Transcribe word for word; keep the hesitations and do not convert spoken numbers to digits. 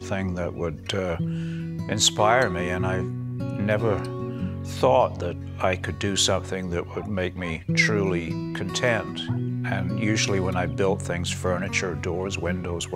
thing that would uh, inspire me, and I never thought that I could do something that would make me truly content. And usually when I built things, furniture, doors, windows,